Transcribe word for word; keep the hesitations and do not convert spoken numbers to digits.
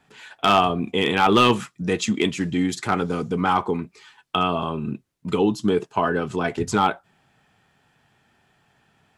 Um, and, and I love that you introduced kind of the, the Malcolm um, Goldsmith part of like, it's not